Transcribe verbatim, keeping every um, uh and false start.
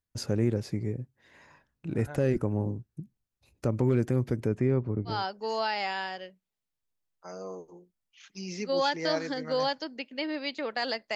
salir, así que le está Ajá. ahí como, tampoco le tengo expectativa porque वाह गोवा यार। Easy Goa पूछ लिया तो यार ये भी मैंने। गोवा तो दिखने में भी छोटा लगता है।